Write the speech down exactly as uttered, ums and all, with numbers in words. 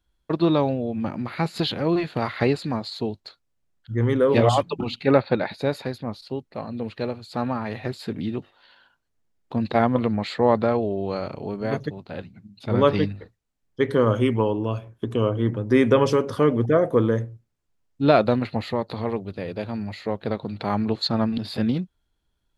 برضه لو ما ما حسش قوي فهيسمع الصوت. جميل قوي يعني لو ماشي. عنده مشكلة في الإحساس هيسمع الصوت، لو عنده مشكلة في السمع هيحس بإيده. كنت عامل المشروع ده و... والله وبعته فك... تقريبا من والله سنتين. فك... فكرة رهيبة، والله فكرة رهيبة. دي ده مشروع التخرج بتاعك ولا ايه؟ لا، ده مش مشروع التخرج بتاعي، ده كان مشروع كده كنت عامله في سنة من السنين.